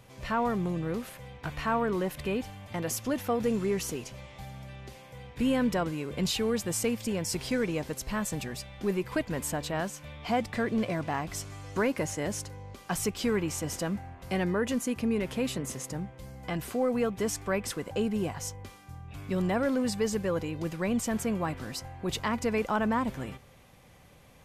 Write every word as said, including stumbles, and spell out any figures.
power moonroof, a power liftgate, and a split-folding rear seat. B M W ensures the safety and security of its passengers with equipment such as head curtain airbags, brake assist, a security system, an emergency communication system, and four-wheel disc brakes with A B S. You'll never lose visibility with rain-sensing wipers, which activate automatically.